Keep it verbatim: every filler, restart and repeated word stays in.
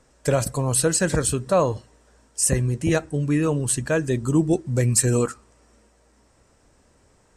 Tras conocerse el resultado, se emitía un vídeo musical del grupo vencedor.